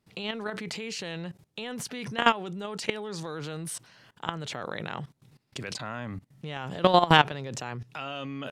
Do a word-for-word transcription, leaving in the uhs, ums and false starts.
and Reputation and Speak Now with no Taylor's versions on the chart right now. Give it time. Yeah, it'll all happen in good time. Um,